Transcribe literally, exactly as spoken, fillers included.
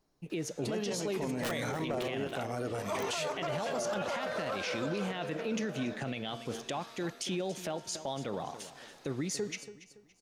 is legislative prayer in Canada. And to help us unpack that issue, we have an interview coming up with Doctor Teal Phelps Bondaroff, the research